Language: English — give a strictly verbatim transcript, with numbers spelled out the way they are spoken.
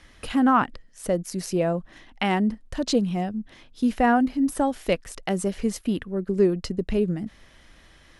"Cannot," said Soussio, and, touching him, he found himself fixed as if his feet were glued to the pavement.